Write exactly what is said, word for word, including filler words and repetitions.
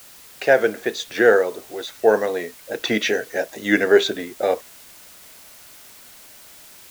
Kevin Fitzgerald was formerly a teacher at the University of